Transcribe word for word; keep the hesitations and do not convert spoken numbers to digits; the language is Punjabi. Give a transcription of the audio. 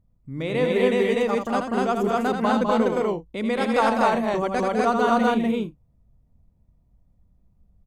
ਮੇਰੇ ਵਿਹੜੇ ਆਪਣਾ ਕੂੜਾ ਸੁੱਟਣਾ ਬੰਦ ਕਰੋ। ਇਹ ਮੇਰਾ ਘਰ ਹੈ, ਤੁਹਾਡਾ ਕੂੜਾਦਾਨ ਨਹੀਂ।